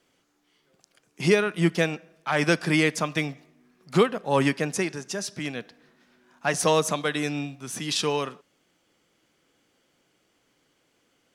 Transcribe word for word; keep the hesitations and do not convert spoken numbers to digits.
Here you can either create something good or you can say it is just peanut. I saw somebody in the seashore